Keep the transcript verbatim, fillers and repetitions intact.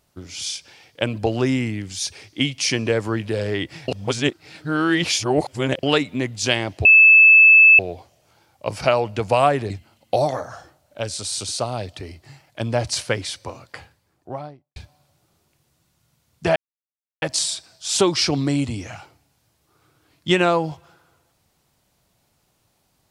and believes each and every day. Was it a blatant example of how divided we are as a society? And that's Facebook, right? That, that's social media. You know,